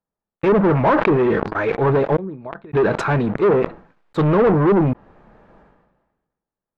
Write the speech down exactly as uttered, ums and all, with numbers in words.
they never marketed it right, or they only marketed it a tiny bit, so no one really